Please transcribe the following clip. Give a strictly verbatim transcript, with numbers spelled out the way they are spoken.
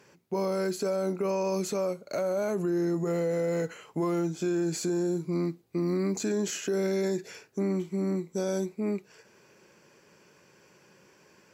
Boys and girls are everywhere. When she sings, mm-hmm, she shakes, mm-hmm, mm-hmm.